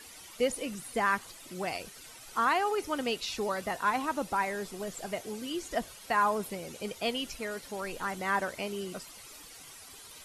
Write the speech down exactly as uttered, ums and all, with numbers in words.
this exact way. I always want to make sure that I have a buyer's list of at least a thousand in any territory I'm at or any